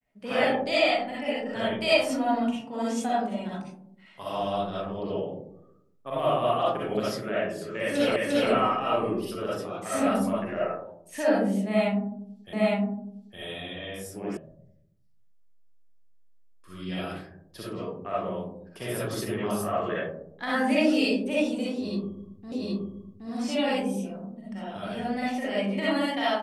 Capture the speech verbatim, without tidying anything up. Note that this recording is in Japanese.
出会って、仲良くなって、そのまま結婚したみたいな。ああ、なるほど。あ、まあまあ、あってもおかしくないですよね。そう、キラキラそう、合う人たちばっかりが集まってたら。そうですね。ね。えー、すごいですね。ブイアール。ちょっと、あの、検索してみます、後で。あ、ぜひ、ぜひぜひ。いい。面白いですよ。なんか、いろんな人がいて、でもなんか、